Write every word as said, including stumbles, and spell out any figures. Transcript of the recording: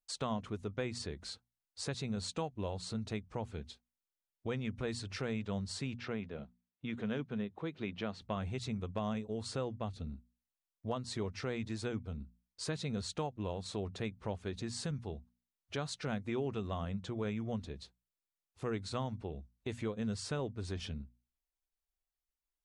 Start with the basics, setting a stop loss and take profit. When you place a trade on CTrader, you can open it quickly just by hitting the buy or sell button. Once your trade is open, setting a stop loss or take profit is simple. Just drag the order line to where you want it. For example, if you're in a sell position,